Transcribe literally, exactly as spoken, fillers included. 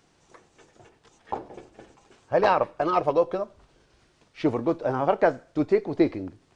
هل يعرف انا اعرف اجاوب كده؟ شوف الجود انا هركز تو تيك وتيكنج